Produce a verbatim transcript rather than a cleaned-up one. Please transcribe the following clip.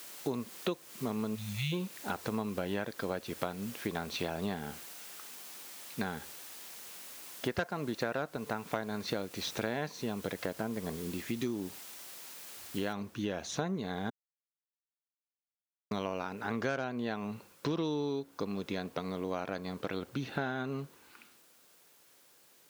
untuk memenuhi atau membayar kewajiban finansialnya. Nah, kita akan bicara tentang financial distress yang berkaitan dengan individu, yang biasanya pengelolaan anggaran yang buruk, kemudian pengeluaran yang berlebihan,